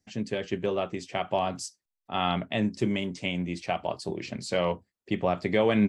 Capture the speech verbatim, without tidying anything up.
to actually build out these chatbots um, and to maintain these chatbot solutions. So people have to go and